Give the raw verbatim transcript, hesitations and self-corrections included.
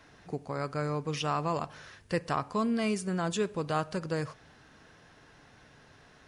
koja ga je obožavala, te tako ne iznenađuje podatak da je